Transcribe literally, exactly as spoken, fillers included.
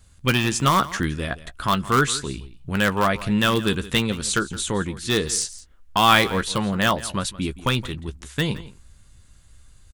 But it is not true that, conversely, whenever I can know that a thing of a certain sort exists, I or someone else must be acquainted with the thing.